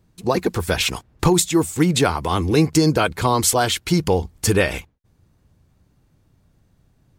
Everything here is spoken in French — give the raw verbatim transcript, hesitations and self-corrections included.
like a professional. Post your free job on linkedin dot com slash people today.